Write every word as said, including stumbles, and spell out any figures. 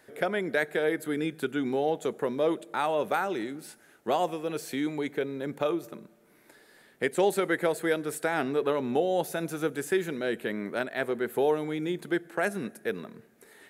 Coming decades, we need to do more to promote our values rather than assume we can impose them. It's also because we understand that there are more centers of decision-making than ever before, and we need to be present in them.